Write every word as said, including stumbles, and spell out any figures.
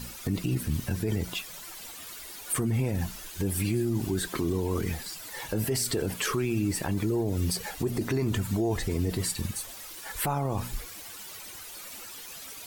and even a village. From here, the view was glorious, a vista of trees and lawns with the glint of water in the distance. Far off,